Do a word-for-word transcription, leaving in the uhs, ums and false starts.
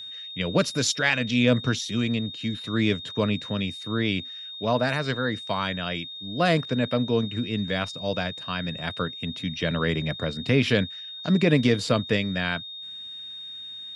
you know, what's the strategy I'm pursuing in Q three of twenty twenty-three? Well, that has a very finite length. And if I'm going to invest all that time and effort into generating a presentation, I'm going to give something that